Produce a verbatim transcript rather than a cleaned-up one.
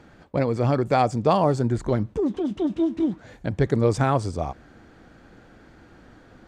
when it was one hundred thousand dollars and just going poof, poof, poof, poof, poof, and picking those houses up.